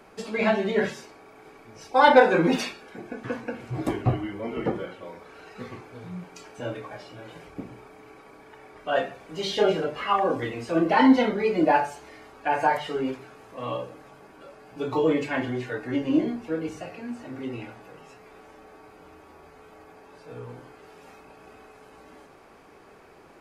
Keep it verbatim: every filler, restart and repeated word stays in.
three hundred years. It's far better than wheat. Do we want to live that long? That's another question, okay. But it just shows you the power of breathing. So in Danjin breathing, that's that's actually uh, the goal you're trying to reach for breathing in thirty seconds and breathing out thirty seconds. So